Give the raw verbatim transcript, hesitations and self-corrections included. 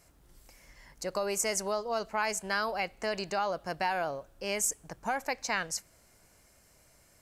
Jokowi says world oil price now at thirty dollars per barrel is the perfect chance